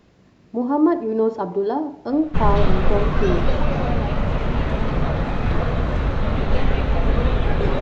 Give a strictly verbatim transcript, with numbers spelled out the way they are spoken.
Mohamed Eunos Abdullah Eng Tow and Tom Phillips